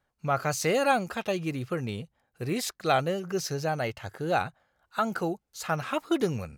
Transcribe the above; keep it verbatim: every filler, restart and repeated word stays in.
माखासे रां खाथायगिरिफोरनि रिस्क लानो गोसो जानाय थाखोआ आंखौ सानहाबहोदोंमोन!